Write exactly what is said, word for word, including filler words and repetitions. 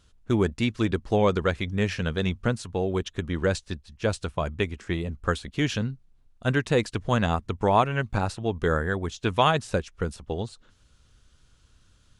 who would deeply deplore the recognition of any principle which could be wrested to justify bigotry and persecution, undertakes to point out the broad and impassable barrier which divides such principles